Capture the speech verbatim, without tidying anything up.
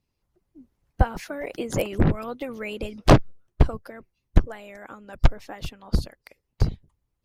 Buffer is a world-rated poker player on the professional circuit.